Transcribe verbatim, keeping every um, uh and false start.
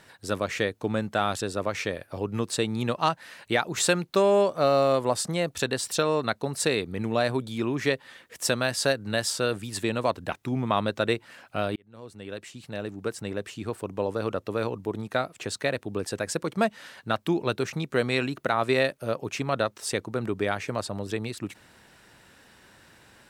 za vaše komentáře, za vaše hodnocení. No a já už jsem to uh, vlastně předestřel na konci minulého dílu, že chceme se dnes víc věnovat datům. Máme tady uh, jednoho z nejlepších, ne-li vůbec nejlepšího fotbalového datového odborníka v České republice. Tak se pojďme na tu letošní Premier League právě uh, očima dat s Jakubem Dobijášem a samozřejmě s Lučkou.